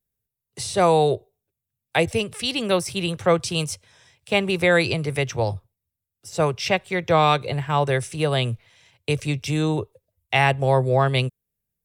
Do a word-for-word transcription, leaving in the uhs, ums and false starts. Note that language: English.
So I think feeding those heating proteins can be very individual. So check your dog and how they're feeling if you do add more warming.